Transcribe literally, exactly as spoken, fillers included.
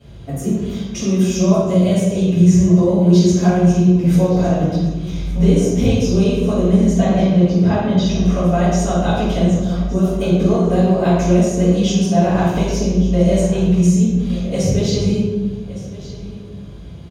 to withdraw the S A B symbol, which is currently before Parliament. This paves way for the Minister and the Department to provide South Africans with a bill that will address the issues that are affecting the S A B C, especially